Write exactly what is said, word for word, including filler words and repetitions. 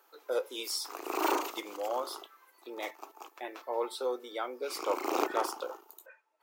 uh, is the most inactive and also the youngest of the cluster.